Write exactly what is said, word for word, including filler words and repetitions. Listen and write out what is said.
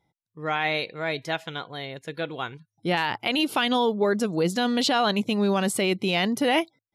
Right, right. Definitely. It's a good one. Yeah. Any final words of wisdom, Michelle? Anything we want to say at the end today?